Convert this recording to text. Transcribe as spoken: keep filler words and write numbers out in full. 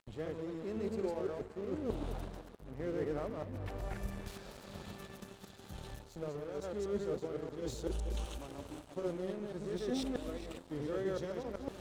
gently into oil. And here they come up. It's another rescue, so I'm going to just put them in position. Be very gentle.